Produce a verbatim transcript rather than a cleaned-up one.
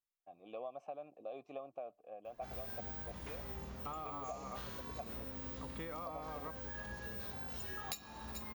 يعني اللي هو مثلا الاي او تي، لو انت لو انت عارف نظام التربيه الذكيه، اه اه اه اوكي اه اه الربط